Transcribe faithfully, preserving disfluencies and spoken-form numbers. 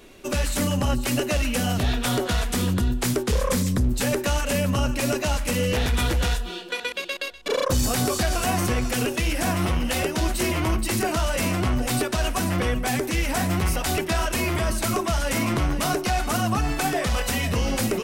वैष्णो माँ की नगरिया, जयकारे माँ के लगा के, भक्तों के तरह से करनी है हमने ऊंची ऊंची चढ़ाई, ऊंचे पर्वत पे बैठी है सबकी प्यारी वैष्णो माई, माँ के भवन पे मची धूम।